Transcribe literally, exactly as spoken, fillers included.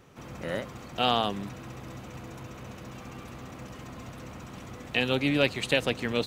All right. Um, and it'll give you like your stats, like your most